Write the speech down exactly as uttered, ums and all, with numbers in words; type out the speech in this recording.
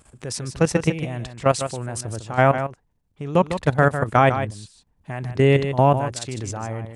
With the simplicity and trustfulness of a child, he looked to her for guidance, and did all that she desired.